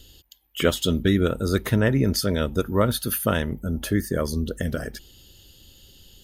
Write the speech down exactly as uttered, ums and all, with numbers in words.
Justin Bieber is a Canadian singer that rose to fame in two thousand eight.